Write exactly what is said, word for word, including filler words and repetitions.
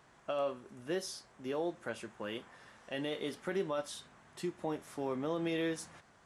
of this, the old pressure plate, and it is pretty much two point four millimeters.